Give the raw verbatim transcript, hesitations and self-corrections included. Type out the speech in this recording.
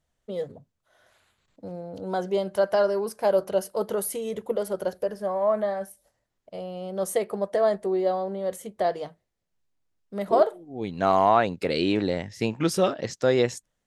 mismo. Mm, más bien tratar de buscar otras, otros círculos, otras personas. Eh, no sé, ¿cómo te va en tu vida universitaria? ¿Mejor? Uy, no, increíble. Sí, incluso estoy,